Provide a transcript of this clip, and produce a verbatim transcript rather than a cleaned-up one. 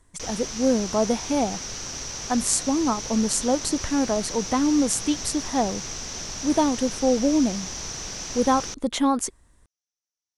as it were by the hair, and swung up on the slopes of paradise or down the steeps of hell, without a forewarning, without the chance